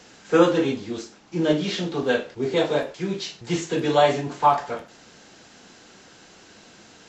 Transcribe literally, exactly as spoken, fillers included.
further reduced. In addition to that, we have a huge destabilizing factor.